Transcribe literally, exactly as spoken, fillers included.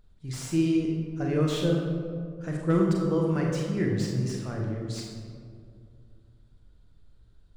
You see, Alyosha, I've grown to love my tears in these five years.